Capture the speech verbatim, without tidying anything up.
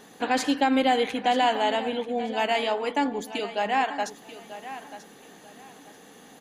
Argazki kamera digitala darabilgun garai hauetan guztiok gara argazki.